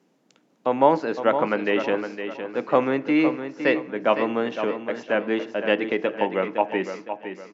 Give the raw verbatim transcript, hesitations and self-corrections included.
Amongst its recommendations, the committee said the government should establish a dedicated program office.